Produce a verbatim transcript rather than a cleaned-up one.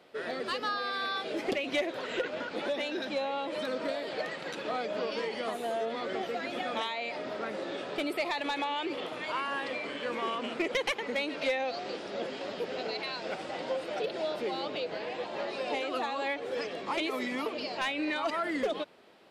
Hi, Mom! Thank you. Thank you. Is that okay? Alright, cool. There you go. Hello. You're welcome. Thank you. Hi. Bye. Can you say hi to my mom? Hi, your mom. Thank you. I have wallpaper. Hey, Tyler. I know you. I know. How are you?